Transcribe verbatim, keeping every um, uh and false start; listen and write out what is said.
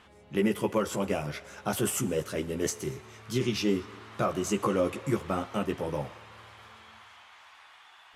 Les métropoles s'engagent à se soumettre à une M S T, dirigée par des écologues urbains indépendants.